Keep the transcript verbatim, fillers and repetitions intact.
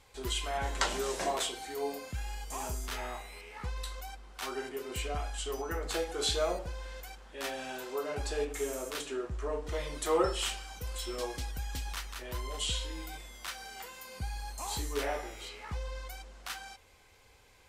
to the SMAC and zero fossil fuel, and uh, we're going to give it a shot. So we're going to take the cell, and we're going to take uh, Mister Propane Torch. So, and we'll see see what happens.